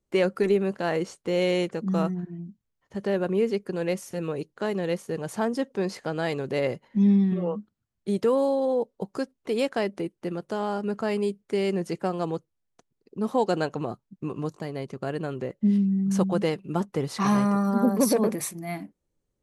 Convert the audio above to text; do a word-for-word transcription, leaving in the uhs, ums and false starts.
て送り迎えしてとか、うん、例えばミュージックのレッスンもいっかいのレッスンがさんじゅっぷんしかないので、うん、もう移動を送って家帰って行ってまた迎えに行っての時間がもの方がなんかまあもったいないというかあれなんで、うん、そこで待ってるしかないと。ああ、そうですね。